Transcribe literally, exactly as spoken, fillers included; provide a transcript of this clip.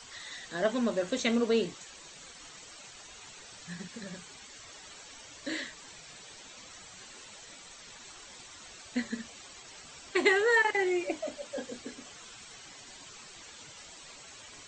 اعرفهم ما بيعرفوش يعملوا بيض. يا ماري